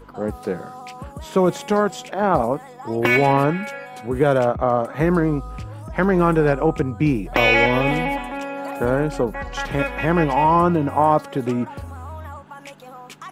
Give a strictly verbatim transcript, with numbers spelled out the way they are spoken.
right there. So it starts out one. We got a uh, hammering, hammering onto that open B. A one. Okay, so just ha hammering on and off to the